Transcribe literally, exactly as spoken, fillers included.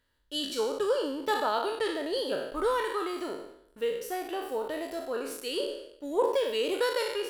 ఈ చోటు ఇంత బాగుంటుందని ఎప్పుడూ అనుకోలేదు. వెబ్సైట్లో ఫోటోలతో పోలిస్తే పూర్తి వేరుగా కనిపిస్తోంది.